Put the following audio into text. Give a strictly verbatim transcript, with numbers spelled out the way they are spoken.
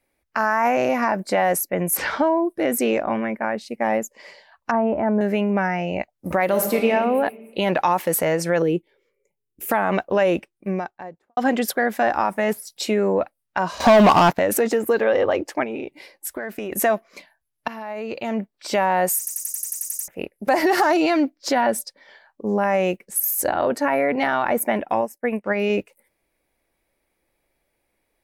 I have just been so busy. Oh my gosh, you guys. I am moving my bridal studio and offices really from like a twelve hundred square foot office to a home office, which is literally like twenty square feet. So I am just, but I am just like so tired now. I spent all spring break